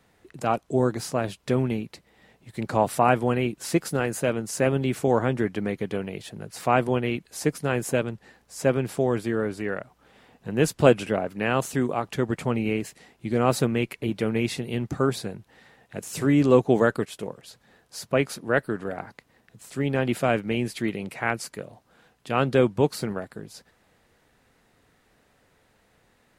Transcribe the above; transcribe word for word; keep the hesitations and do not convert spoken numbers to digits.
dot org slash donate. You can call five one eight, six nine seven, seven four zero zero to make a donation. That's five one eight, six nine seven, seven four zero zero. And this pledge drive, now through October twenty-eighth, you can also make a donation in person at three local record stores. Spike's Record Rack at three ninety-five Main Street in Catskill. John Doe Books and Records